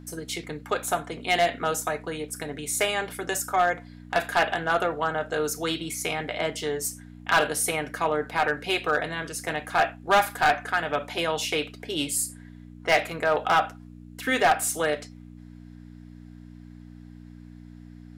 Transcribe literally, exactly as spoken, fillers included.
so that you can put something in it. Most likely it's going to be sand for this card. I've cut another one of those wavy sand edges out of the sand colored pattern paper, and then I'm just going to cut, rough cut, kind of a pail shaped piece that can go up through that slit.